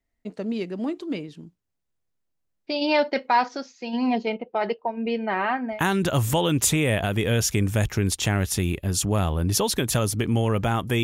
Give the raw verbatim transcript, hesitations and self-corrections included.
Muito, amiga, muito mesmo. Sim, eu te passo sim, a gente pode combinar, né? And a volunteer at the Erskine Veterans Charity as well. And he's also going to tell us a bit more about the